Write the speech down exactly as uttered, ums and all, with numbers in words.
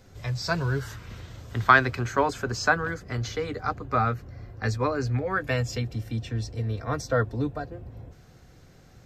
and sunroof, and find the controls for the sunroof and shade up above, as well as more advanced safety features in the OnStar Blue button.